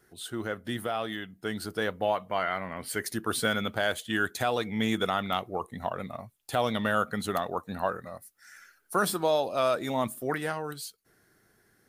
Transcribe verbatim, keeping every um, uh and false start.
who have devalued things that they have bought by, I don't know, sixty percent in the past year, telling me that I'm not working hard enough, telling Americans are not working hard enough. First of all, uh, Elon, forty hours,